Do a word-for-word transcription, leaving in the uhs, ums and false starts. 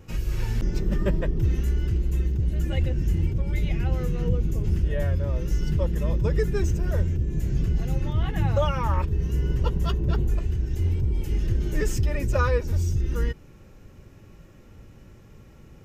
This is like a three-hour roller coaster. Yeah, no, this is fucking awesome. Look at this turn. I don't wanna. Ah! These skinny tires are screaming.